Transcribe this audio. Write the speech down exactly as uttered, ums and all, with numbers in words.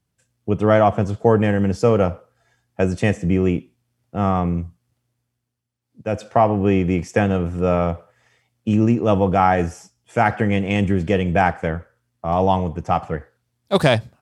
with the right offensive coordinator in Minnesota, has a chance to be elite. Um, that's probably the extent of the elite level guys, factoring in Andrews getting back there uh, along with the top three. Okay.